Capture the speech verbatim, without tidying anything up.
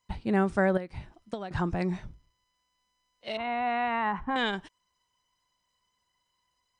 you know, for like the leg humping. Yeah.